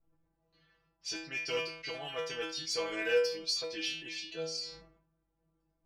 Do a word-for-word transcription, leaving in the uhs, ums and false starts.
Cette méthode, purement mathématique, s'est révélée être une stratégie efficace.